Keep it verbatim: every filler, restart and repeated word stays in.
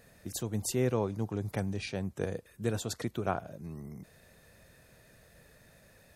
il suo pensiero, il nucleo incandescente della sua scrittura mh,